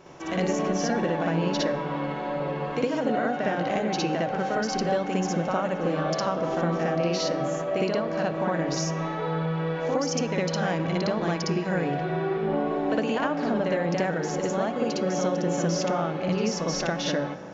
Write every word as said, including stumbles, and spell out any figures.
and is conservative by nature. They have an earthbound energy that prefers to build things methodically on top of firm foundations. They don't cut corners. Fours take their time and don't like to be hurried. But the outcome of their endeavors is likely to result in some strong and useful structure.